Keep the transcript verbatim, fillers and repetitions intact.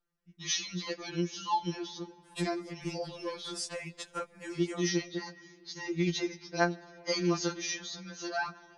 Düşünce ölümsüz oluyorsun, kendini oluyorsun, state of New York. Düşünce, işte yücelikten elmasa düşüyorsun mesela.